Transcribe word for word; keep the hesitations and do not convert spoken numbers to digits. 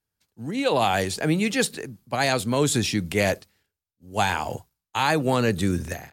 realized, I mean, you just, by osmosis, you get, wow, I want to do that.